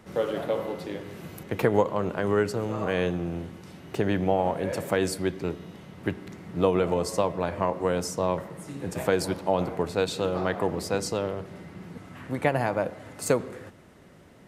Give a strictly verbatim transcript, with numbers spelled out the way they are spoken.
project helpful to you? I can work on algorithm and can be more interface with the, with low-level stuff like hardware stuff, interface with on the processor, microprocessor. We kind of have a so